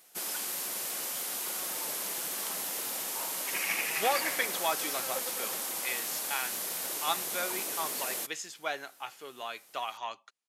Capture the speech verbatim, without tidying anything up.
One of the things why I do like Alex film is, and I'm very kind of like, this is when I feel like Die Hard